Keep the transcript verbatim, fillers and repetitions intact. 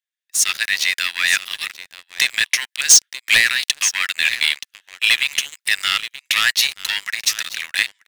സഹരചയിതാവായ our the Metroplus playwright award നേടുകയും living room എന്ന ട്രാജി comedy ചിത്രത്തിലൂടെ